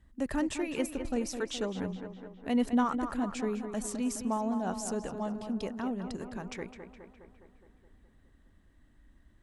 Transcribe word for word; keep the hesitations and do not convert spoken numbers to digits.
The country is the place for children, and if not the country, a city small enough so that one can get out into the country.